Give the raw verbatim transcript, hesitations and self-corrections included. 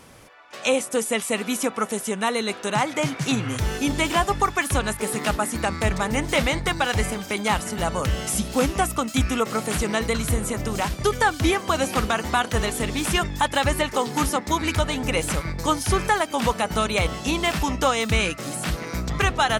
Esto es el Servicio Profesional Electoral del I N E, integrado por personas que se capacitan permanentemente para desempeñar su labor. Si cuentas con título profesional de licenciatura, tú también puedes formar parte del servicio a través del concurso público de ingreso. Consulta la convocatoria en I N E punto M X. Prepárate